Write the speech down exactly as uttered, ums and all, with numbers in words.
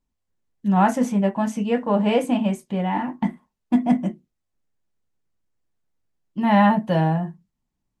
Nossa, você ainda conseguia correr sem respirar? Ah, tá.